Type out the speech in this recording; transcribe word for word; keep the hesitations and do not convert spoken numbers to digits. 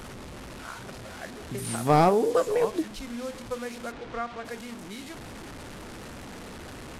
Vala, meu Deus. Só que tirou aqui pra me ajudar a comprar uma placa de vídeo.